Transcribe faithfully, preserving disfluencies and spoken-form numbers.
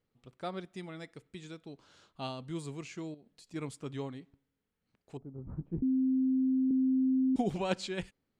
пред камерите, имали някакъв пич, дето а, бил завършил, цитирам, стадиони. Каквото и да значи. Обаче